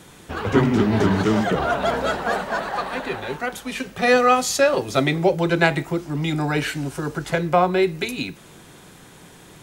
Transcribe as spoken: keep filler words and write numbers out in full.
Dum, dum, dum, dum, dum. I don't know, perhaps we should pay her ourselves. I mean, what would an adequate remuneration for a pretend barmaid be?